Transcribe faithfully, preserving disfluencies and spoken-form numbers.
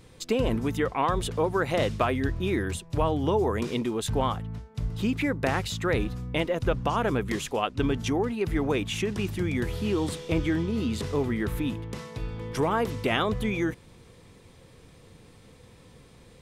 Stand with your arms overhead by your ears while lowering into a squat. Keep your back straight, and at the bottom of your squat, the majority of your weight should be through your heels and your knees over your feet. Drive down through your